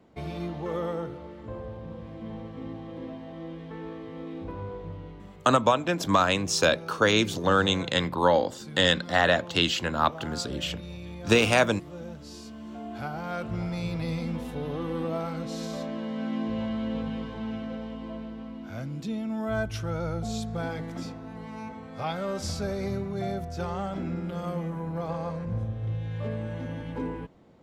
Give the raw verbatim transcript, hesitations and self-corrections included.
An abundance mindset craves learning and growth and adaptation and optimization. They have an had meaning for us, and in retrospect, I'll say we've done no wrong.